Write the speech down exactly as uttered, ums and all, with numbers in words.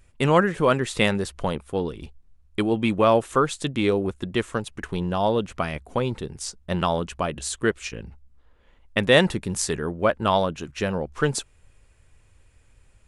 In order to understand this point fully, it will be well first to deal with the difference between knowledge by acquaintance and knowledge by description, and then to consider what knowledge of general principles